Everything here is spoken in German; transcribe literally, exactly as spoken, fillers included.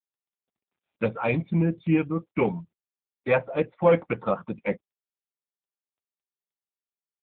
Das einzelne Tier wirkt dumm, erst als Volk betrachtet Eck.